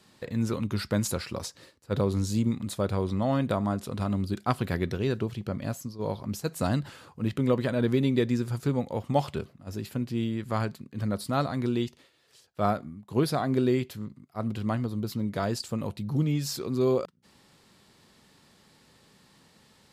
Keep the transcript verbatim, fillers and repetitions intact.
Insel und Gespensterschloss. zweitausendsieben und zweitausendneun, damals unter anderem in Südafrika gedreht. Da durfte ich beim ersten so auch am Set sein. Und ich bin, glaube ich, einer der wenigen, der diese Verfilmung auch mochte. Also ich finde, die war halt international angelegt, war größer angelegt, atmete manchmal so ein bisschen den Geist von auch die Goonies und so.